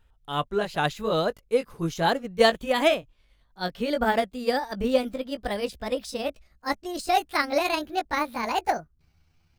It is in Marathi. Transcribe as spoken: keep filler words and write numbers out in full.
आपला शाश्वत एक हुशार विद्यार्थी आहे. अखिल भारतीय अभियांत्रिकी प्रवेश परीक्षेत अतिशय चांगल्या रँकने पास झालाय तो.